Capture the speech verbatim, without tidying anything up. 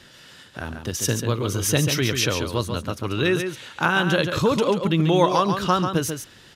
Um, the cent- what was a century of shows, wasn't it? That's what it is. And uh, could opening more on campus